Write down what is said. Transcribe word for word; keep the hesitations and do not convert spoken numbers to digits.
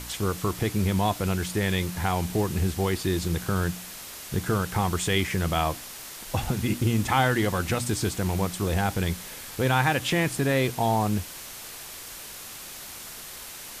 for, for picking him up and understanding how important his voice is in the current the current conversation about the, the entirety of our justice system and what's really happening. I mean, I had a chance today on